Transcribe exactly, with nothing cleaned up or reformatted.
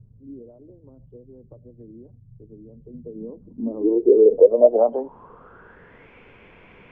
liberarles más tres de Patria Querida, que serían treinta y dos, más dos de Encuentro Nacional.